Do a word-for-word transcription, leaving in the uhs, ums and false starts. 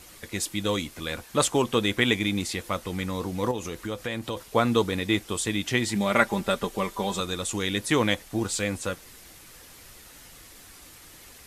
che sfidò Hitler. L'ascolto dei pellegrini si è fatto meno rumoroso e più attento quando Benedetto sedicesimo ha raccontato qualcosa della sua elezione, pur senza